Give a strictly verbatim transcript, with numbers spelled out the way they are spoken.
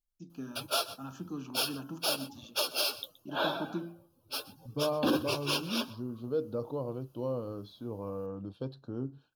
En Afrique aujourd'hui, la trouve pas mitigée. Et de ton côté? Bah, bah oui, je, je vais être d'accord avec toi euh, sur euh, le fait que